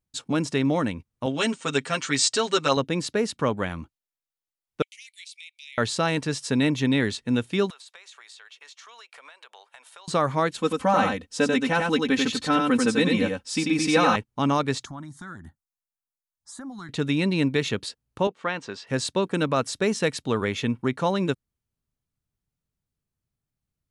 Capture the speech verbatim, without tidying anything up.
Wednesday morning, a win for the country's still developing space program. The progress made by our scientists and engineers in the field of space research is truly commendable and fills our hearts with pride, said the Catholic Bishops' Conference of India, C B C I, on August twenty-third. Similar to the Indian bishops, Pope Francis has spoken about space exploration, recalling the